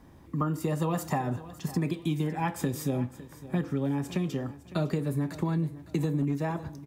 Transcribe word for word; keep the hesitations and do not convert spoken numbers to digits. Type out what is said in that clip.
Burn C S O S tab, just to make it easier to access, so that's a really nice change here. Okay, this next one is in the News app.